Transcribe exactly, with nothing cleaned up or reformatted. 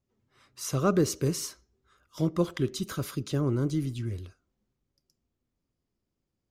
Sarah Bespes remporte le titre africain en individuel.